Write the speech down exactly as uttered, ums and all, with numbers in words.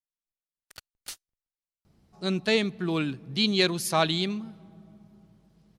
în templul din Ierusalim,